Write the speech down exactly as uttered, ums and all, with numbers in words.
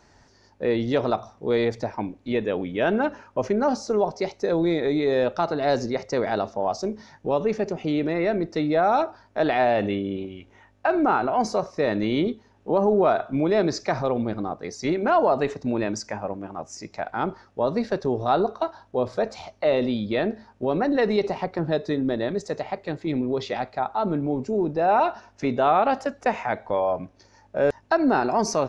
يغلق ويفتحهم يدويا. وفي نفس الوقت يحتوي قاط العازل يحتوي على فواصل وظيفة حماية من التيار العالي. أما العنصر الثاني وهو ملامس كهرومغناطيسي. ما وظيفة ملامس كهرومغناطيسي كأم؟ وظيفته غلق وفتح آليا. ومن الذي يتحكم في هذه الملامس؟ تتحكم فيهم الوشعة كأم الموجودة في دارة التحكم. أما العنصر